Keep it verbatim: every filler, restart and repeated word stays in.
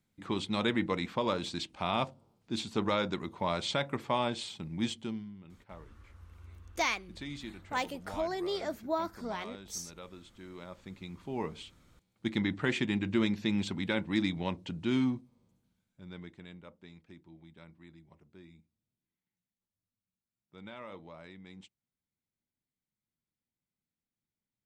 Because not everybody follows this path, this is the road that requires sacrifice and wisdom and courage. Then, it's easier to travel like a colony of worker ants, and that others do our thinking for us. We can be pressured into doing things that we don't really want to do, and then we can end up being people we don't really want to be. The narrow way means